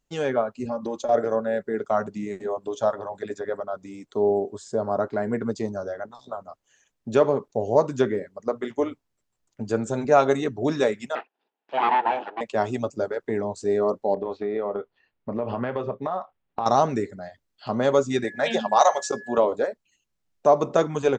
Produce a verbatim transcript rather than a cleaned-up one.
होएगा कि हाँ दो चार घरों ने पेड़ काट दिए और दो चार घरों के लिए जगह बना दी तो उससे हमारा क्लाइमेट में चेंज आ जाएगा। ना ना ना, जब बहुत जगह मतलब बिल्कुल जनसंख्या अगर ये भूल जाएगी ना कि अरे भाई हमें क्या ही मतलब है पेड़ों से और पौधों से, और मतलब हमें बस अपना आराम देखना है, हमें बस ये देखना है कि हम्म। हमारा मकसद पूरा हो जाए, तब तक मुझे